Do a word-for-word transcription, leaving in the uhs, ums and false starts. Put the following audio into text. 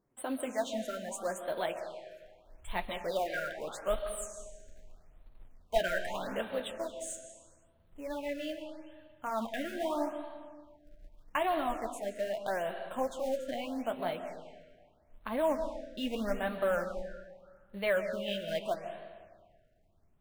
some suggestions on this list that, like, technically are not witch books, but are kind of witch books. You know what I mean? Um, I don't know. I don't know if it's like a, a cultural thing, but like, I don't even remember there being like a